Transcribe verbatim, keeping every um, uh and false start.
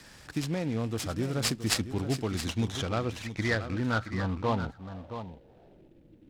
Κτισμένη όντως αντίδραση της Υπουργού Πολιτισμού της Ελλάδος, της κυρίας Λίνας Μεντώνου.